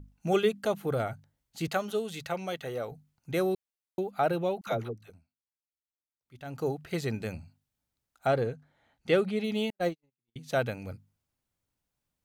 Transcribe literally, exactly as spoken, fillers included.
मलिक काफूरआ जिथामजौ जिथाम माइथायाव देवगिरीखौ आरोबाव गाग्लोबदों, बिथांखौ फेजेनदों, आरो देवगिरीनि रायजोगिरि जादों मोन।